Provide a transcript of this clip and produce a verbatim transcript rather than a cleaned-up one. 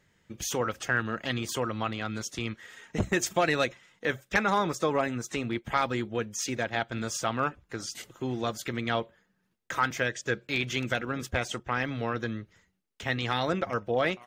sort of term or any sort of money on this team. It's funny, like, if Kendall Holland was still running this team, we probably would see that happen this summer, because who loves giving out contracts to aging veterans past their prime more than Kenny Holland, our boy?